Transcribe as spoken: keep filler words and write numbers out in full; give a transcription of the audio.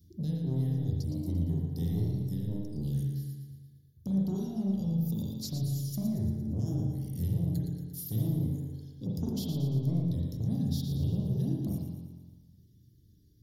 that reality in your day and life. By dwelling on thoughts of fear, worry, anger, failure, a person will be depressed and unhappy.